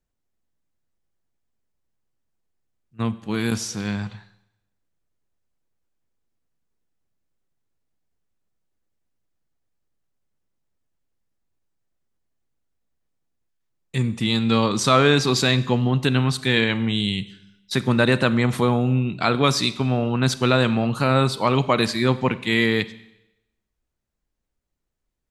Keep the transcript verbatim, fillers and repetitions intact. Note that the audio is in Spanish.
No puede ser. Entiendo, ¿sabes? O sea, en común tenemos que mi secundaria también fue un algo así como una escuela de monjas o algo parecido porque